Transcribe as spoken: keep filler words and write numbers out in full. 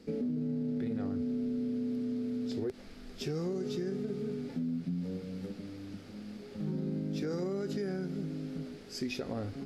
B nine. Sorry. Georgia, Georgia. C sharp minor.